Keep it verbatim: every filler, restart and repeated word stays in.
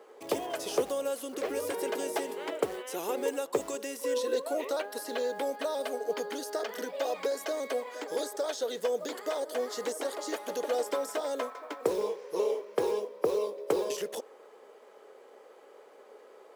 C'est chaud dans la zone de bleu, c'est le Brésil. Ça ramène la coco des îles. J'ai les contacts, aussi les bons plafonds. On peut plus stable, pas baisse d'un ton. Resta, j'arrive en big patron. J'ai des certifs, plus de place dans le salon. Oh, oh, oh, oh, oh. Je lui prends.